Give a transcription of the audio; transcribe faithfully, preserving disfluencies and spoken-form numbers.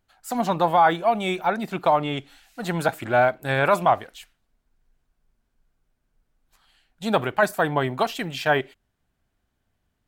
samorządowa i o niej, ale nie tylko o niej, będziemy za chwilę rozmawiać. Dzień dobry Państwa i moim gościem dzisiaj